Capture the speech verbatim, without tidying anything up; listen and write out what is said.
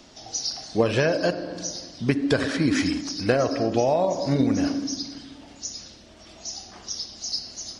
وجاءت بالتخفيف لا تضامون.